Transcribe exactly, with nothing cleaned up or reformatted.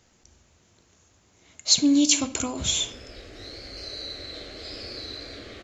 сменить вопрос